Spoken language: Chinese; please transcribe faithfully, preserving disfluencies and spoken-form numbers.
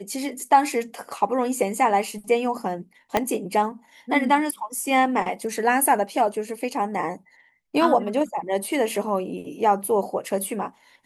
其实当时好不容易闲下来，时间又很很紧张，但是当嗯时从西安买就是拉萨的票就是非常难，因为我们啊就想着去的时候也要坐火车去嘛。